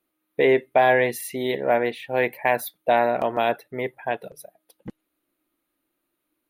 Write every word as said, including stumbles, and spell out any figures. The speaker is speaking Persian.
به بررسی روشهای کسب درآمد میپردازد.